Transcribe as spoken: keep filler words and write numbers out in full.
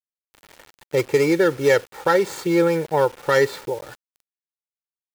It could either be a price ceiling or a price floor.